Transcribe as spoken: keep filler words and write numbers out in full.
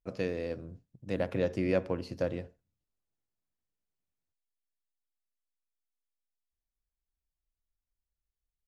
parte de, de la creatividad publicitaria.